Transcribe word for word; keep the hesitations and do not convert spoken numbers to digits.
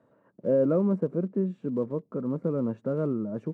آآ لو ما سافرتش بافكّر مثلًا أشتغل أشوف